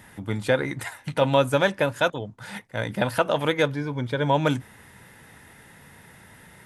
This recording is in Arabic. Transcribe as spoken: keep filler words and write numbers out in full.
وبن شرقي. طب ما الزمالك كان خدهم، كان كان خد افريقيا بزيزو وبن شرقي، ما هم اللي